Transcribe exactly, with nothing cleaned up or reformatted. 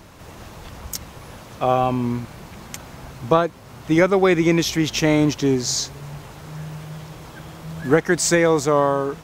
Um, but the other way the industry's changed is record sales are